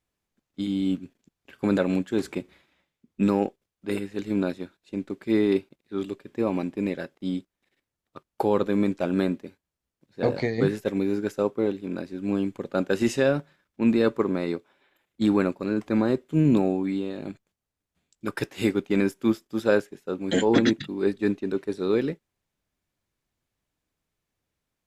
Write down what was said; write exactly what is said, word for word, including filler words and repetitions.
Y recomendar mucho es que no dejes el gimnasio. Siento que eso es lo que te va a mantener a ti acorde mentalmente. O Ok, sea, puedes estar muy desgastado, pero el gimnasio es muy importante. Así sea un día por medio. Y bueno, con el tema de tu novia, lo que te digo, tienes tú, tú sabes que estás muy joven y tú, es- yo entiendo que eso duele.